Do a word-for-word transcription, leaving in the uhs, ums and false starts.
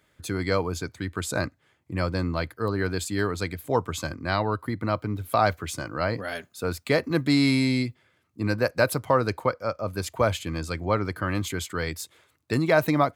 Two ago, it was at three percent. You know, then like earlier this year, it was like at four percent. Now we're creeping up into five percent, right? Right. So it's getting to be, you know, that that's a part of the que- of this question is like, what are the current interest rates? Then you got to think about